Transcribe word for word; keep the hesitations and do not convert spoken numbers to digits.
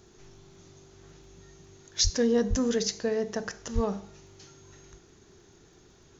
что я дурочка это кто